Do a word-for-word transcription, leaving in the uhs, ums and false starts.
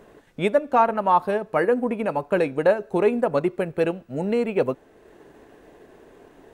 இதன் காரணமாக பழங்குடியின மக்களை விட குறைந்த மதிப்பெண் பெறும் முன்னேறிய